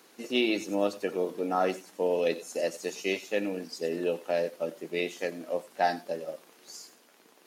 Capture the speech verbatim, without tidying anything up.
The city is most recognized for its association with the local cultivation of cantaloupes.